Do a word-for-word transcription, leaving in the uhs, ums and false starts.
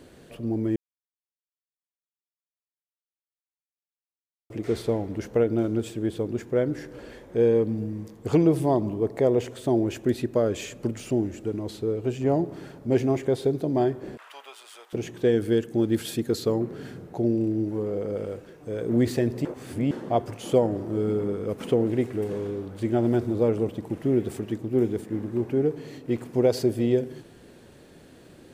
Uma aplicação dos, na, na distribuição dos prémios, eh, relevando aquelas que são as principais produções da nossa região, mas não esquecendo também todas as outras que têm a ver com a diversificação, com uh, uh, o incentivo à produção, uh, à produção agrícola, uh, designadamente nas áreas da horticultura, da fruticultura e da floricultura, e que por essa via